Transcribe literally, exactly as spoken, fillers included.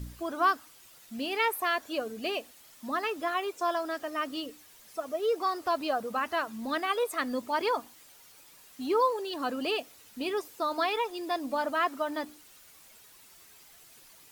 पूर्वक मेरा साथीहरूले मलाई गाडी चलाउनका लागि सबै गन्तव्यहरूबाट मनाली छान्नु पर्यो? यो उनीहरूले मेरो समय र इन्धन बर्बाद गर्न